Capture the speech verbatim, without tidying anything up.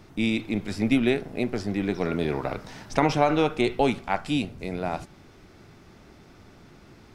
y imprescindible, imprescindible con el medio rural. Estamos hablando de que hoy, aquí, en la